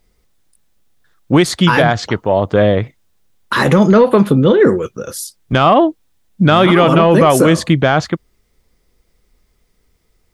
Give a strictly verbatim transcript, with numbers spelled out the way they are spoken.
Whiskey I, basketball day. I don't know if I'm familiar with this. No? No, no you don't know don't about so. whiskey basketball?